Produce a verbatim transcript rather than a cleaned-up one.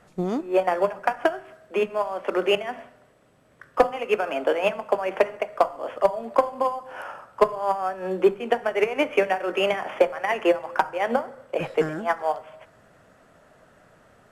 ¿Mm? Y en algunos casos dimos rutinas con el equipamiento, teníamos como diferentes combos, o un combo con distintos materiales y una rutina semanal que íbamos cambiando. Este, uh-huh. Teníamos